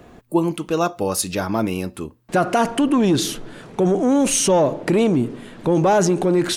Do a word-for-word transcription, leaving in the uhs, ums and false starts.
quanto pela posse de armamento. Tratar tudo isso como um só crime, com base em conexões